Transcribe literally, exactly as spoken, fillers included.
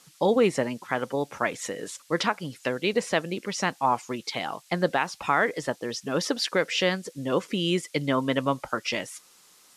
always at incredible prices. We're talking thirty to seventy percent off retail. And the best part is that there's no subscriptions, no fees, and no minimum purchase.